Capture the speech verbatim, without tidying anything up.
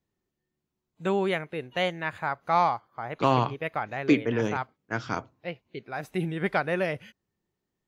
ดูอย่างตื่นเต้นนะครับก็ขอให้ปิดคลิปนี้ไปก่อนได้เลยปิดไปเลยนะครับนะครับเอ้ยปิดไลฟ์สตรีมนี้ไปก่อนได้เลย